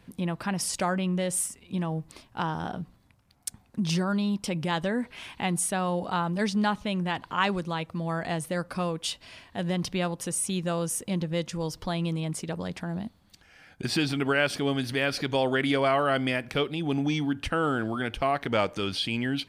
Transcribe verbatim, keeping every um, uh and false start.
you know, kind of starting this, you know, uh, journey together. And so um, there's nothing that I would like more as their coach uh, than to be able to see those individuals playing in the N C double A tournament. This is the Nebraska Women's Basketball Radio Hour. I'm Matt Coatney. When we return, we're going to talk about those seniors